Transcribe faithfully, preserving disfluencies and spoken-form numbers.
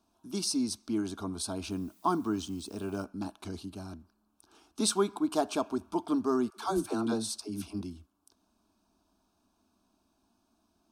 This is Beer is a Conversation. I'm Brews News editor Matt Kirkegaard. This week we catch up with Brooklyn Brewery co-founder Steve Hindy.